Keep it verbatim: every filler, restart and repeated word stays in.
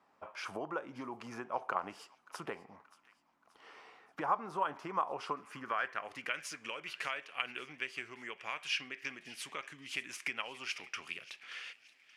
Schwurbler-Ideologie sind auch gar nicht zu denken. Wir haben so ein Thema auch schon viel weiter. Auch die ganze Gläubigkeit an irgendwelche homöopathischen Mittel mit den Zuckerkügelchen ist genauso strukturiert.